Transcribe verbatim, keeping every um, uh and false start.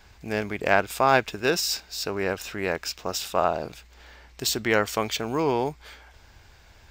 And then we'd add five to this, so we have three x plus five. This would be our function rule.